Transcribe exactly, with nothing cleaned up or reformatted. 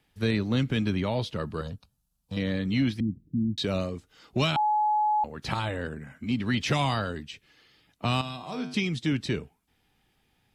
They limp into the All-Star break and use the excuse of, well, we're tired, need to recharge. Uh, other teams do too.